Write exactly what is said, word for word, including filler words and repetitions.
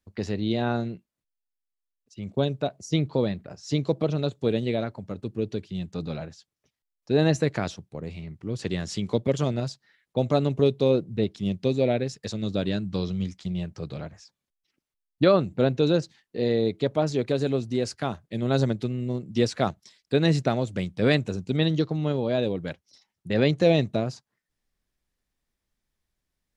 que serían cincuenta, cinco ventas. Cinco personas podrían llegar a comprar tu producto de quinientos dólares. Entonces, en este caso, por ejemplo, serían cinco personas comprando un producto de quinientos dólares. Eso nos darían dos mil quinientos dólares. John, pero entonces, eh, ¿qué pasa si yo quiero hacer los diez K en un lanzamiento diez K? Entonces necesitamos veinte ventas. Entonces, miren yo cómo me voy a devolver. De veinte ventas,